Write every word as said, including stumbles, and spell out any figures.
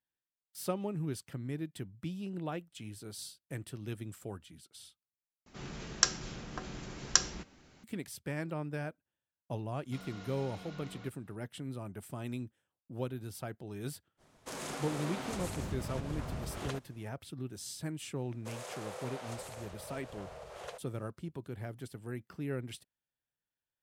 someone who is committed to being like Jesus and to living for Jesus. You can expand on that a lot. You can go a whole bunch of different directions on defining what a disciple is. But when we came up with this, I wanted to distill it to the absolute essential nature of what it means to be a disciple so that our people could have just a very clear understanding.